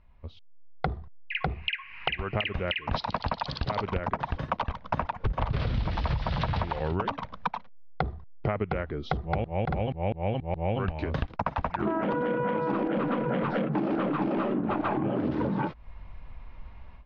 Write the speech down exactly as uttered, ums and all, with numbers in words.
We're top of deckers. Top of deckers. Glory. Top of deckers. All, all, all, all, all, all, all, all. Kid.